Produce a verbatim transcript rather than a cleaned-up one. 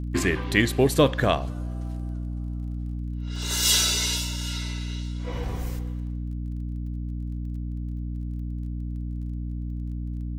Visit T Sports dot com.